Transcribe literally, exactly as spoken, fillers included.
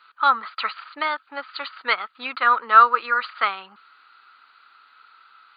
Oh, Mister Smith, Mister Smith, you don't know what you're saying.